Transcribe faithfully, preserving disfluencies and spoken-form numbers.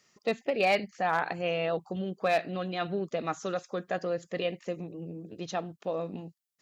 tua esperienza, eh, o comunque non ne ha avute, ma solo ascoltato esperienze, mm, diciamo, un po',